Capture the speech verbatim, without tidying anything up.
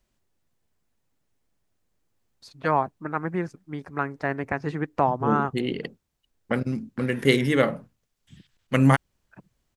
สุดยอดมันทำให้พี่รู้สึกมีกำลังใจในการใช้ชีวิตต่อโอ้โหมากพี่มันมันเป็นเพลงที่แบบมัน